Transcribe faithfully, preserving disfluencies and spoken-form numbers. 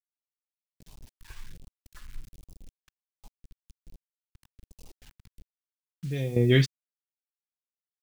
네. 열심